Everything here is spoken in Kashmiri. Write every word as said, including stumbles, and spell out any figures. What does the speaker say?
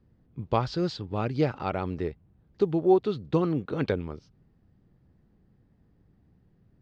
بس ٲس واریاہ آرام دہ تہٕ بہٕ ووتُس دۄن گٲنٛٹن منٛز۔